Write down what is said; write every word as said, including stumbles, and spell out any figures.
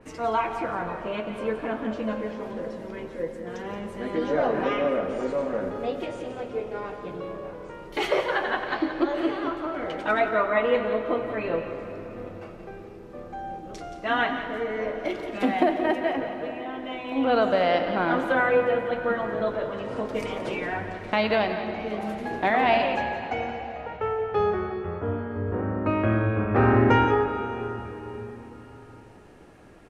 Relax your arm, okay? I can see you're kind of hunching up your shoulders. So make sure it's nice and Make it yeah, relaxed. Make it seem like you're not getting relaxed. All right, girl, ready? A little poke for you. Done. Good. A little bit, huh? I'm sorry, it does like burn a little bit when you poke it in there. How you doing? All right.